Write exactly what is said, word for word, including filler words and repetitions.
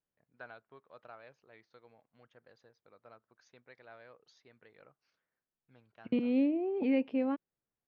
The Notebook otra vez, la he visto como muchas veces, pero The Notebook siempre que la veo, siempre lloro. Me encanta. ¿Qué? ¿Y de qué va?